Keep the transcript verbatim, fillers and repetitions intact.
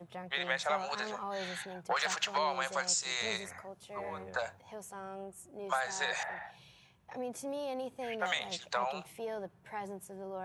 Ele mexe, ela muda. Hoje é futebol, amanhã pode ser luta. Mas é... Justamente, então...